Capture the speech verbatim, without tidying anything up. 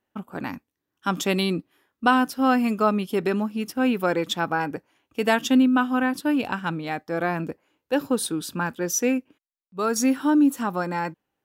کند. همچنین بعدها هنگامی که به محیط‌هایی وارد شوند که در چنین مهارت‌هایی اهمیت دارند، به خصوص مدرسه، بازی‌ها می‌تواند